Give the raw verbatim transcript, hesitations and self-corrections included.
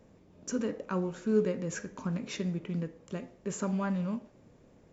so that I will feel that there's a connection between the like there's someone you know